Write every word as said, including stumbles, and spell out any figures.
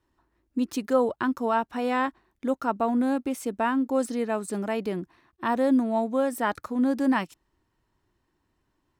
मिथिगौ आंखौ आफाया लकआपआवनो बेसेबां गज्रि रावजों रायदों आरो नआवबो जातखौनो दोनाखै.